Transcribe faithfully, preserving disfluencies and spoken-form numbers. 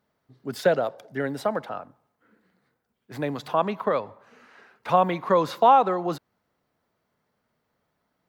would set up during the summertime. His name was Tommy Crow. Tommy Crow's father was